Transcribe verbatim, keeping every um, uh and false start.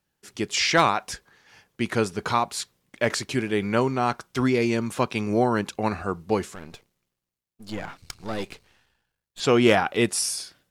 gets shot because the cops executed a no-knock three a.m. fucking warrant on her boyfriend. Yeah. Like, so yeah, it's,